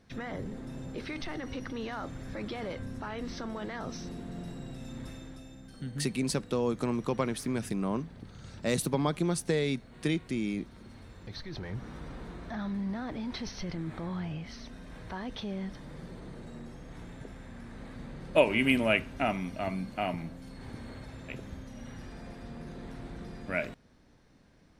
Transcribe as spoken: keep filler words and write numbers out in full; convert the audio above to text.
Men, if you're trying to pick me up, forget it. Find someone else. Mm-hmm. Ξεκίνησε από το Οικονομικό Πανεπιστήμιο Αθηνών. Ε, στο Παμάκ είμαστε η τρίτη. Excuse me. I'm not interested in boys. Bye, kid. Oh, you mean like um um um. Right.